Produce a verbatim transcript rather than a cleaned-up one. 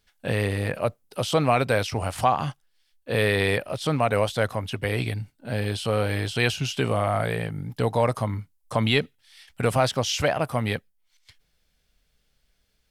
Øh, og, og sådan var det, da jeg tog herfra. Øh, og sådan var det også, da jeg kom tilbage igen. Øh, så, øh, så jeg synes, det var, øh, det var godt at komme, komme hjem. Men det var faktisk også svært at komme hjem.